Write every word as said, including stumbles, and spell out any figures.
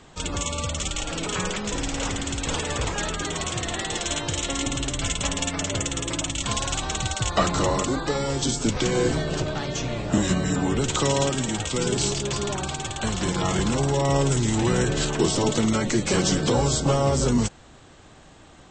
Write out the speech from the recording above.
I caught it bad just today. You hit me with a call to your place. Ain't been out in a while anyway. Was hoping I could catch you throwing smiles in my